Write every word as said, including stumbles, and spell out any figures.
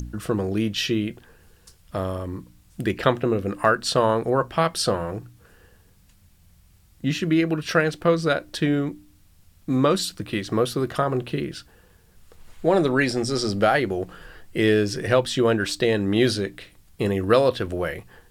from a lead sheet, um, the accompaniment of an art song or a pop song, you should be able to transpose that to most of the keys, most of the common keys. One of the reasons this is valuable is it helps you understand music in a relative way.